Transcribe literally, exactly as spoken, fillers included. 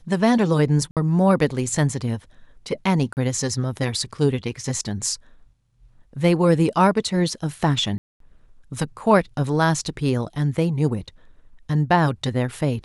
The van der Luydens were morbidly sensitive to any criticism of their secluded existence. They were the arbiters of fashion, the court of last appeal, and they knew it, and bowed to their fate.